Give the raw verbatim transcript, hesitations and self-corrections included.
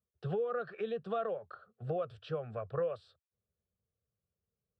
Творог или творог? Вот в чем вопрос.